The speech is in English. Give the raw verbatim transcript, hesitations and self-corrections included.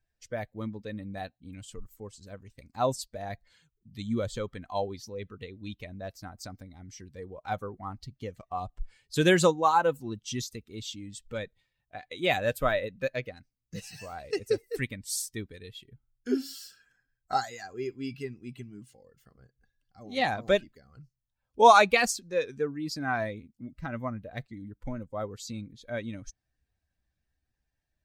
back Wimbledon, and that, you know, sort of forces everything else back. The U S Open, always Labor Day weekend. That's not something I'm sure they will ever want to give up. So there's a lot of logistic issues, but uh, yeah, that's why, it, again, this is why it's a freaking stupid issue. All right, yeah, we, we can we can move forward from it. I won't, yeah, I won't but keep going. Well, I guess the the reason I kind of wanted to echo your point of why we're seeing, uh, you know,